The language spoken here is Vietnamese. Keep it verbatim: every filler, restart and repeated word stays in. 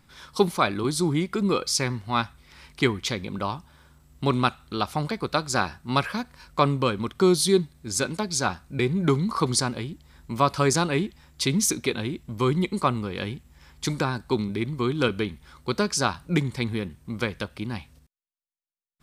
không phải lối du hí cưỡi ngựa xem hoa. Kiểu trải nghiệm đó, một mặt là phong cách của tác giả, mặt khác còn bởi một cơ duyên dẫn tác giả đến đúng không gian ấy, vào thời gian ấy, chính sự kiện ấy với những con người ấy. Chúng ta cùng đến với lời bình của tác giả Đinh Thanh Huyền về tập ký này.